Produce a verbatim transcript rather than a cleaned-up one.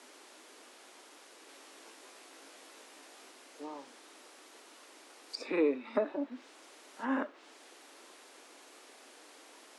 Wow. Sí.